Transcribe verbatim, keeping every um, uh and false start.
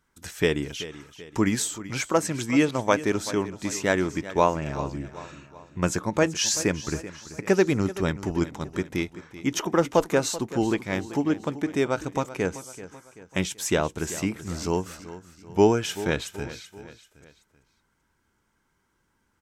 de férias. Por isso, nos próximos dias não vai ter o seu noticiário habitual em áudio. Mas acompanhe-nos sempre, a cada minuto, em público ponto pt e descubra os podcasts do Público em público ponto pt barra podcast. Em especial para si que nos ouve, boas festas.